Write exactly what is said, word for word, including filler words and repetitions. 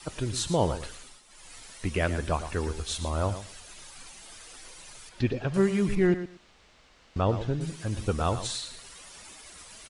Captain Smollett, began the doctor with a smile, did ever you hear Mountain and the Mouse?